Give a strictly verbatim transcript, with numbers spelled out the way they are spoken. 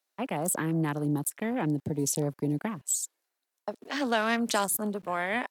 Hi, guys. I'm Natalie Metzger. I'm the producer of Greener Grass. Uh, hello, I'm Jocelyn DeBoer.